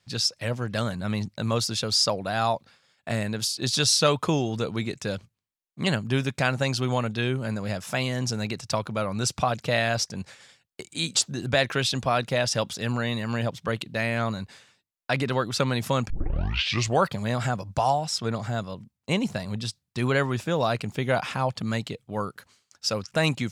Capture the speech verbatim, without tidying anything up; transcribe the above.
just ever done. I mean, most of the shows sold out, and it's it's just so cool that we get to, you know, do the kind of things we want to do, and that we have fans, and they get to talk about it on this podcast. And each the Bad Christian podcast helps Emery, and Emery helps break it down, and I get to work with so many fun people. It's just working. We don't have a boss. We don't have a anything. We just do whatever we feel like and figure out how to make it work. So thank you